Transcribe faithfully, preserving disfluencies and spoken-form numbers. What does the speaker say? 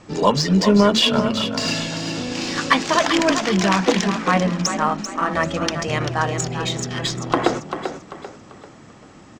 loves him too much? I don't know. I thought you were the doctor who prided himself on not giving a damn about his patient's personal life.